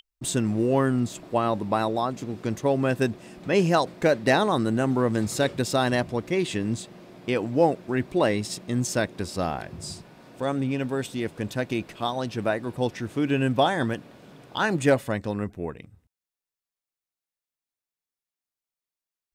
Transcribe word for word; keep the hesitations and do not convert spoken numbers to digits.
Thompson warns while the biological control method may help cut down on the number of insecticide applications, it won't replace insecticides. From the University of Kentucky College of Agriculture, Food and Environment, I'm Jeff Franklin reporting.